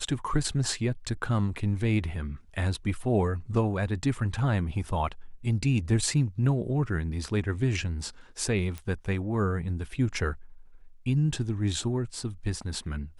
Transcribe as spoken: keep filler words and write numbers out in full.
of Christmas yet to come conveyed him, as before, though at a different time, he thought. Indeed, there seemed no order in these later visions, save that they were in the future. Into the resorts of businessmen,